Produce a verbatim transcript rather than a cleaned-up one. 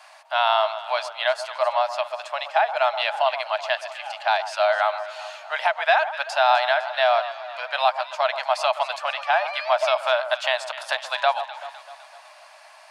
Um, was, you know, still got on myself for the twenty K, but um, yeah, finally get my chance at fifty K. So um, really happy with that. But uh, you know, now with a bit of luck, I'll try to get myself on the twenty K and give myself a, a chance to potentially double.